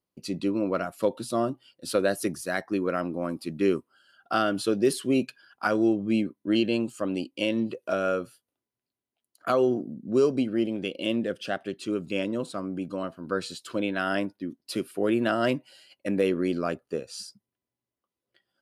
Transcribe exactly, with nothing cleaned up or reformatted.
to do and what I focus on. And so that's exactly what I'm going to do. Um, so this week I will be reading from the end of, I will, will be reading the end of chapter two of Daniel. So I'm going to be going from verses twenty-nine through to forty-nine. And they read like this.